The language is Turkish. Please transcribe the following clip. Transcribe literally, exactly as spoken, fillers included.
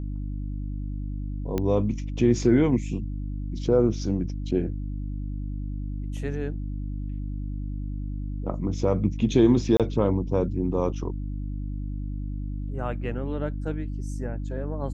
Vallahi bitki çayı seviyor musun? İçer misin bitki çayı? İçerim. Ya mesela bitki çayı mı siyah çay mı tercihin daha çok? Ya genel olarak tabii ki siyah çay ama